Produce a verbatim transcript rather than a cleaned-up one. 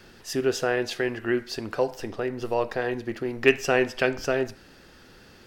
pseudoscience, fringe groups, and cults and claims of all kinds between good science, junk science.